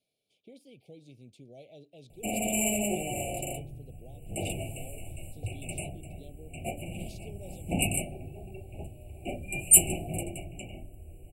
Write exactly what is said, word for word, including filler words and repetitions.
Here's the crazy thing, too, right? As, as good as Kevin for the Broncos so far, since being traded to Denver, he still doesn't